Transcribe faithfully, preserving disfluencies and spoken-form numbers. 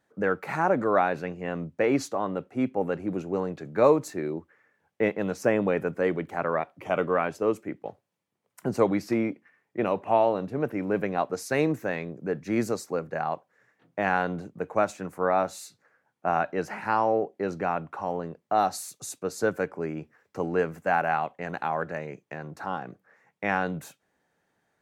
they're categorizing him based on the people that he was willing to go to in, in the same way that they would categorize those people. And so we see, you know, Paul and Timothy living out the same thing that Jesus lived out. And the question for us uh, is, how is God calling us specifically to live that out in our day and time? And